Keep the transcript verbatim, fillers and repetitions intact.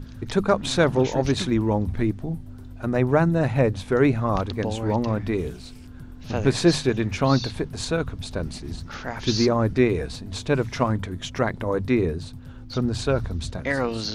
It took up several obviously wrong people, and they ran their heads very hard against Board. wrong ideas, and persisted in trying to fit the circumstances Crafts. to the ideas instead of trying to extract ideas from the circumstances. Arrows.